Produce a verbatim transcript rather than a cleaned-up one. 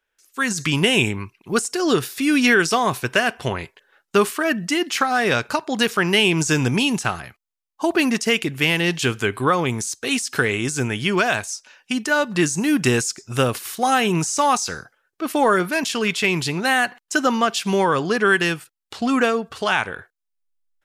Frisbee name was still a few years off at that point, though Fred did try a couple different names in the meantime. Hoping to take advantage of the growing space craze in the U S, he dubbed his new disc the Flying Saucer, before eventually changing that to the much more alliterative Pluto Platter.